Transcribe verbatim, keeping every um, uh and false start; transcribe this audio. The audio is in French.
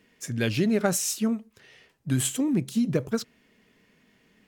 C'est de la génération de sons, mais qui, d'après ce